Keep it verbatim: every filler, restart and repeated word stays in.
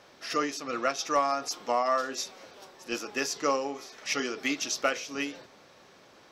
show you some of the restaurants, bars. There's a disco. Show you the beach especially.